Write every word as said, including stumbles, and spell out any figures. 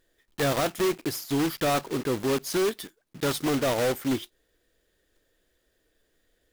Der Radweg ist so stark unterwurzelt, dass man darauf nicht